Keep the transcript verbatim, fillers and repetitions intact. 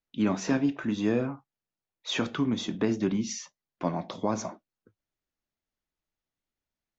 Il en servit plusieurs, surtout Monsieur Bèze de Lys, pendant trois ans.